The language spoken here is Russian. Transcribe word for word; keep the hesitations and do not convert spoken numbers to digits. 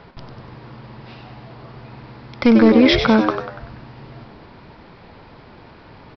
Ты горишь как?